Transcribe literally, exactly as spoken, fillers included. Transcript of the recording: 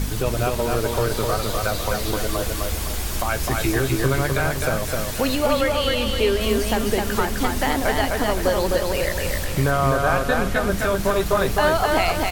building up over the course of at that point within like five, six years or something like that. So, were you already doing some good content then, or that come a little bit later? No, that didn't come until twenty twenty. Oh, okay.